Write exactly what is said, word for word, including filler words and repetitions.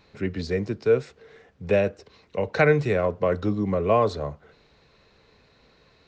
representative that are currently held by Gugu Malaza.